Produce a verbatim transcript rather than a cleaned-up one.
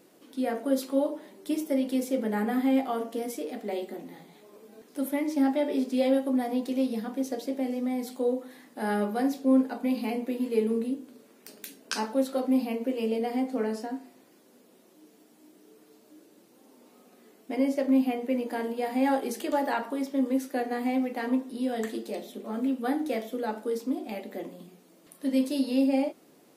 कि आपको इसको किस तरीके से बनाना है और कैसे अप्लाई करना है। तो फ्रेंड्स, यहाँ पे अब इस डी आई वाई को बनाने के लिए यहाँ पे सबसे पहले मैं इसको वन स्पून अपने हैंड पे ही ले लूंगी। आपको इसको अपने हैंड पे ले लेना है थोड़ा सा। मैंने इसे अपने हैंड पे निकाल लिया है और इसके बाद आपको इसमें मिक्स करना है विटामिन ई ऑयल की कैप्सूल। ओनली वन कैप्सूल आपको इसमें ऐड करनी है। तो देखिए, ये है